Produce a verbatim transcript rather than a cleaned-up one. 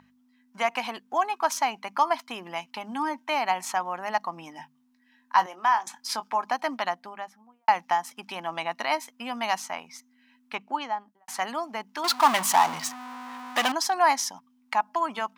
ya que es el único aceite comestible que no altera el sabor de la comida. Además, soporta temperaturas muy altas y tiene omega tres y omega seis, que cuidan la salud de tus comensales. Pero no solo eso, capullo